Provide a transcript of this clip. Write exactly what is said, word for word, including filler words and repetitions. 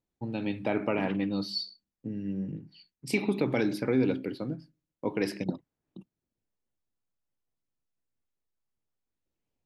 fundamental para al menos, mm, sí, justo para el desarrollo de las personas? ¿O crees que no?